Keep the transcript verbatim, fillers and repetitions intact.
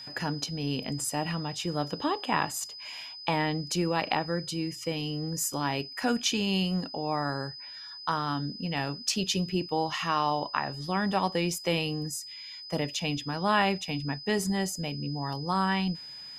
come to me and said how much you love the podcast. And do I ever do things like coaching or, um, you know, teaching people how I've learned all these things that have changed my life, changed my business, made me more aligned.